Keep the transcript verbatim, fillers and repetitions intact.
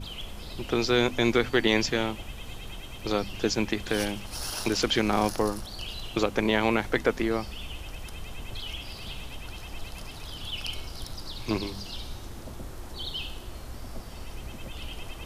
Entonces, en tu experiencia, o sea, ¿te sentiste decepcionado por, o sea, tenías una expectativa? Uh-huh.